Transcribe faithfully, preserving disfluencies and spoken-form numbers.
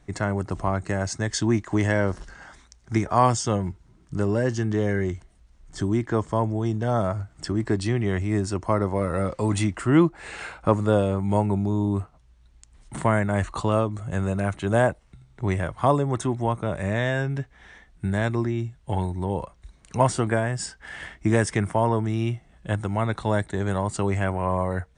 Time with the podcast. Next week we have the awesome, the legendary Tuika Famuina, Tuika Junior He is a part of our uh, O G crew of the Mongamu Fire Knife Club. And then after that, we have Hale Motupuaka and Natalie Oloa. Also, guys, you guys can follow me at the Mana Collective, and also we have our